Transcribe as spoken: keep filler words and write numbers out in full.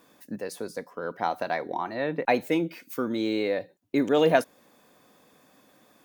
this was the career path that I wanted. I think for me, it really has